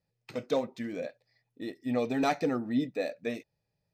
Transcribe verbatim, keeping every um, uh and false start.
but don't do that. You know, they're not going to read that. They